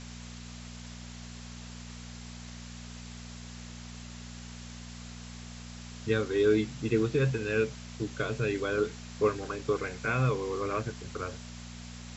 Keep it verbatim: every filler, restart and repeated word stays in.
Ya veo, ¿y, y te gustaría tener tu casa igual por el momento rentada o la vas a comprar?